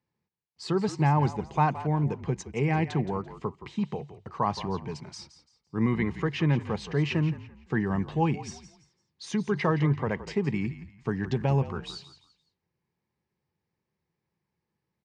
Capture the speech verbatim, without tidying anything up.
ServiceNow is the platform that puts A I to work for people across your business, removing friction and frustration for your employees, supercharging productivity for your developers.